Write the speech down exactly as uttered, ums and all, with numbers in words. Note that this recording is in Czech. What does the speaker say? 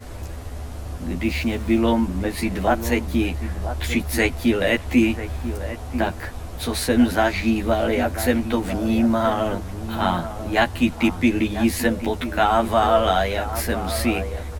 Když mě bylo mezi dvaceti a třiceti lety, tak co jsem zažíval, jak jsem to vnímal a jaký typy lidí jsem potkával a jak jsem si